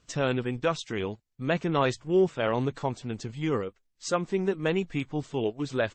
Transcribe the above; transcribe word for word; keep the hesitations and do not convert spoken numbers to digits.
turn of industrial, mechanized warfare on the continent of Europe, something that many people thought was left